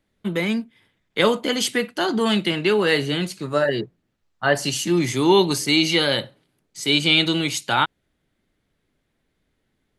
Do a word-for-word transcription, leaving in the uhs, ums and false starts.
Também é o telespectador, entendeu? É a gente que vai assistir o jogo, seja seja indo no estádio.